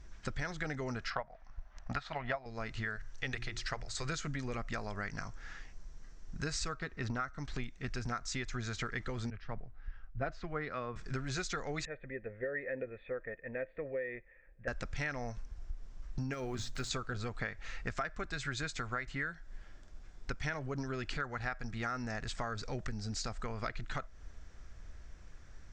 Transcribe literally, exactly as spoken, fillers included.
the panel's going to go into trouble. This little yellow light here indicates trouble. So this would be lit up yellow right now. This circuit is not complete. It does not see its resistor. It goes into trouble. That's the way of, the resistor always has to be at the very end of the circuit, and that's the way that the panel knows the circuit is okay. If I put this resistor right here, the panel wouldn't really care what happened beyond that as far as opens and stuff go. If I could cut